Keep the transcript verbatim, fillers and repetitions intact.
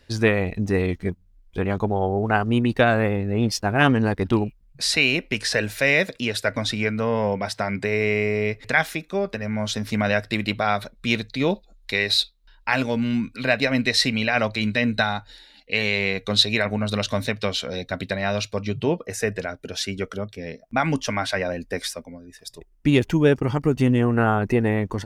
de, de que sería como una mímica de, de Instagram en la que tú... Sí, Pixel Fed, y está consiguiendo bastante tráfico. Tenemos encima de ActivityPub PeerTube, que es algo relativamente similar o que intenta eh, conseguir algunos de los conceptos eh, capitaneados por YouTube, etcétera. Pero sí, yo creo que va mucho más allá del texto, como dices tú. PeerTube, por ejemplo, tiene una tiene